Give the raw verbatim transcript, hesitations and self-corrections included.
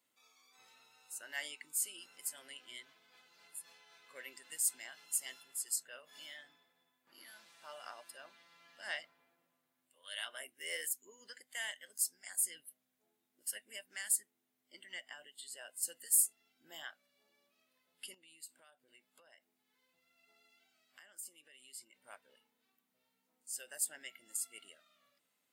So now you can see it's only in, according to this map, San Francisco and, you know, Palo Alto. But pull it out like this. Ooh, look at that. It looks massive. Looks like we have massive internet outages out. So this map can be used properly, but I don't see anybody using it properly. So that's why I'm making this video.